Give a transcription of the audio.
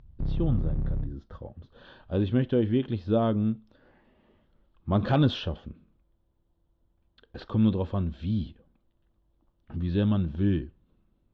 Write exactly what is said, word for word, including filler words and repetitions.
sein kann, dieses Traums. Also ich möchte euch wirklich sagen, man kann es schaffen. Es kommt nur darauf an, wie. Wie sehr man will.